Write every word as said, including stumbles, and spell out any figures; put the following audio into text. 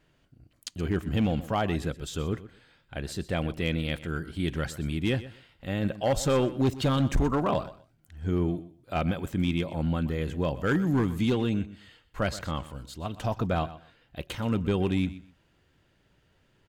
You'll hear from him on Friday's episode. I had to sit down with Danny after he addressed the media, and also with John Tortorella, who uh, met with the media on Monday as well. Very revealing press conference. A lot of talk about accountability,